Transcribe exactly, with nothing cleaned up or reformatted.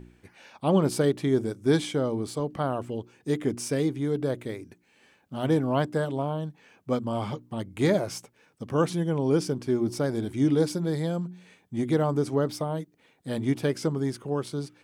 I want to say to you that this show was so powerful, it could save you a decade. Now, I didn't write that line, but my my guest, the person you're going to listen to, would say that if you listen to him, you get on this website, and you take some of these courses,